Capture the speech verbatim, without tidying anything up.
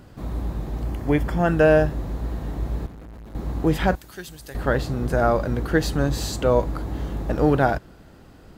we've kind of we've had the Christmas decorations out and the Christmas stock and all that,